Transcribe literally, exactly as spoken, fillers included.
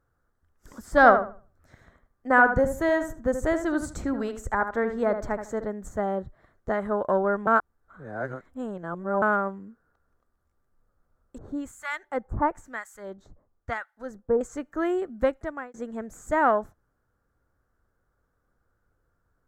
So, now this is, this says it was two weeks after he had texted and said that he'll owe her money. Yeah, I got... Hey, number um, he sent a text message that was basically victimizing himself